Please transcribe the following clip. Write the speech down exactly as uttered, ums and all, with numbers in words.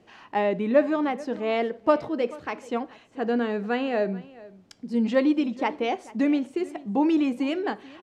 euh, des levures naturelles, pas trop d'extraction. Ça donne un vin euh, d'une jolie délicatesse. deux mille six, beau millésime,